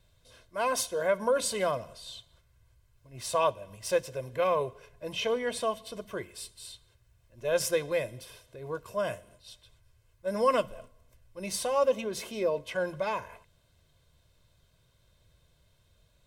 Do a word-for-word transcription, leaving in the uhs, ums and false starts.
Master, have mercy on us." When he saw them, he said to them, "Go and show yourselves to the priests." And as they went, they were cleansed. Then one of them, when he saw that he was healed, turned back